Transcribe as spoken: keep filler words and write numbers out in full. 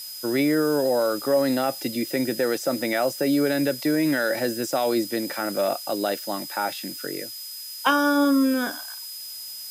career or growing up, did you think that there was something else that you would end up doing, or has this always been kind of a, a lifelong passion for you? Um,